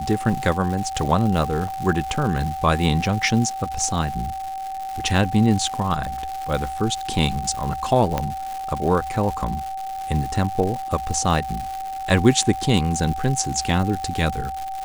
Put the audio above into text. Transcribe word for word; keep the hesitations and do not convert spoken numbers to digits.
different governments to one another were determined by the injunctions of Poseidon, which had been inscribed by the first kings on the column of Orichalcum in the temple of Poseidon, at which the kings and princes gathered together